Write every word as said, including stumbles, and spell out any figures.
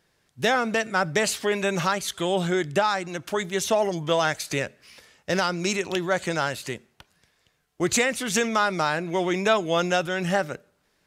There I met my best friend in high school who had died in a previous automobile accident, and I immediately recognized him, which answers in my mind, will we know one another in heaven?